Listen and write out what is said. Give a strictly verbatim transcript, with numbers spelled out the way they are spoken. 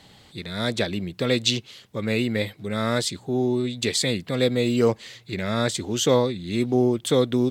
ìná jàlí mi tán lẹ́jí bọ́mẹ yìí mẹ́ bọ́nà sìkú jẹ̀sẹ̀ ìtàn lẹ́mẹ́ yọ ìná sìkú sọ yìí bó tọ́dọ̀